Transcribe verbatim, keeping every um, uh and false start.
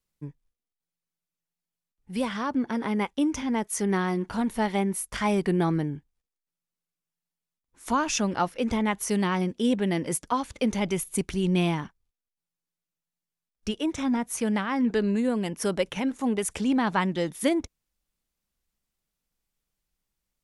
Wir haben an einer internationalen Konferenz teilgenommen. Forschung auf internationalen Ebenen ist oft interdisziplinär. Die internationalen Bemühungen zur Bekämpfung des Klimawandels sind